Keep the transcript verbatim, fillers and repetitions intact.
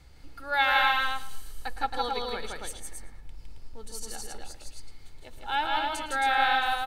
graph a couple, a couple of equations. We'll just do that first. If I want to graph